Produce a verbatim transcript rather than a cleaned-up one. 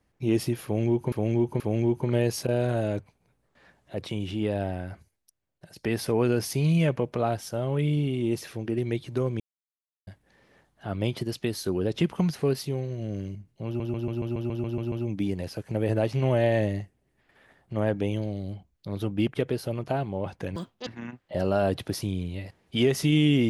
E esse fungo, fungo, fungo começa a atingir a- as pessoas assim, a população, e esse fungo ele meio que domina a mente das pessoas. É tipo como se fosse um, um, zum- zum- zum- zum- zum- zum- zum- zum- zum zumbi, né? Só que na verdade não é, não é bem um, um zumbi porque a pessoa não tá morta, né? Uhum. Ela, tipo assim. é- E esse